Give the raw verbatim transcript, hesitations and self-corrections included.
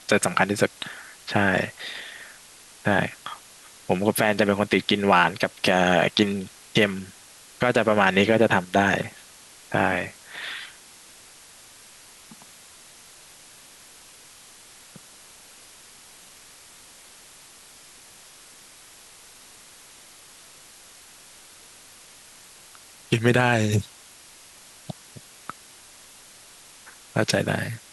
จะสำคัญที่สุดใช่ใช่ผมกับแฟนจะเป็นคนติดกินหวานกับแกกินเค็มก็จะประมาณนี้ก็จะทำได้ใช่กินไม่ได้เข้าใจได้